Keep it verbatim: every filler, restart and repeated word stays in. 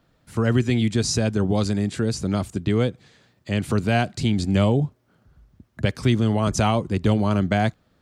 For everything you just said, there wasn't interest enough to do it. And for that, teams know that Cleveland wants out. They don't want him back.